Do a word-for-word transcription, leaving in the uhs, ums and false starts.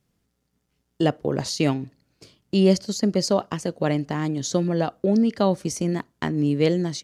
la población. Y esto se empezó hace cuarenta años. Somos la única oficina a nivel nacional